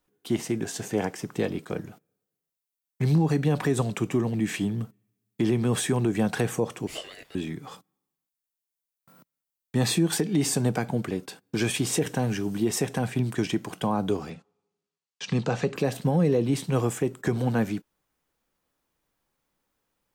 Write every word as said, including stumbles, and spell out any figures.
qui essaie de se faire accepter à l'école. L'humour est bien présent tout au long du film et l'émotion devient très forte au fur et à mesure. Bien sûr, cette liste n'est pas complète. Je suis certain que j'ai oublié certains films que j'ai pourtant adorés. Je n'ai pas fait de classement et la liste ne reflète que mon avis.